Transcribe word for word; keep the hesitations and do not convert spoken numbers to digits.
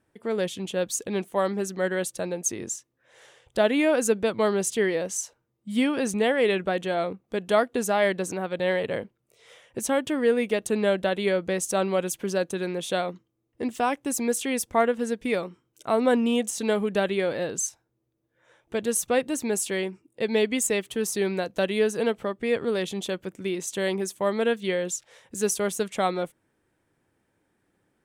relationships and inform his murderous tendencies. Dario is a bit more mysterious. You is narrated by Joe, but Dark Desire doesn't have a narrator. It's hard to really get to know Dario based on what is presented in the show. In fact, this mystery is part of his appeal. Alma needs to know who Dario is. But despite this mystery, it may be safe to assume that Dario's inappropriate relationship with Lise during his formative years is a source of trauma.